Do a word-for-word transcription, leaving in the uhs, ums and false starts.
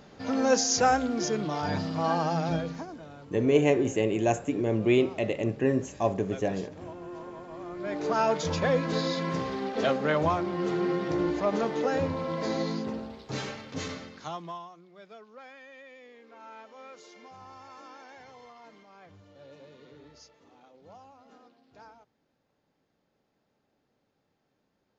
The sun's in my heart. The mayhem is an elastic membrane at the entrance of the vagina. The clouds chase everyone from the place. Come on with the rain, I've a smile on my face. I'll walk down.